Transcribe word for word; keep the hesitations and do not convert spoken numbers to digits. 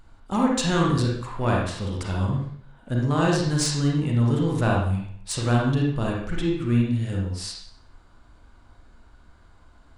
Our town is a quiet little town, and lies nestling in a little valley surrounded by pretty green hills.